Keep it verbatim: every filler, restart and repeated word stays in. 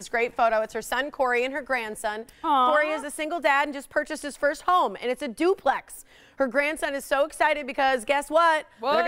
This great photo. It's her son Corey and her grandson. Aww. Corey is a single dad and just purchased his first home, and it's a duplex. Her grandson is so excited because guess what? What?